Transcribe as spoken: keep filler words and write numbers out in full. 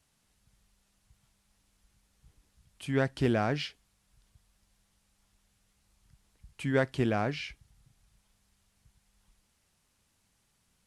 Tu as quel âge? Tu as quel âge?